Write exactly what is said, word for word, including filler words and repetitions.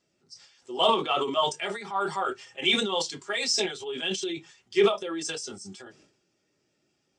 The love of God will melt every hard heart, and even the most depraved sinners will eventually give up their resistance and turn.